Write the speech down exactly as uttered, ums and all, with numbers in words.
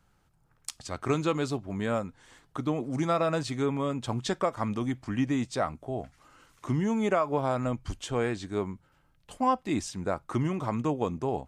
자, 그런 점에서 보면 그동안 우리나라는 지금은 정책과 감독이 분리되어 있지 않고 금융이라고 하는 부처에 지금 통합되어 있습니다. 금융감독원도